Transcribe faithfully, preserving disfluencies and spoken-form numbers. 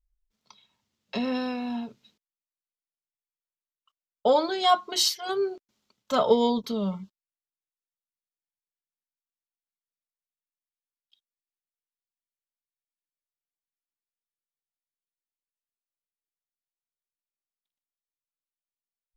Eee, Onu yapmışlığım da oldu.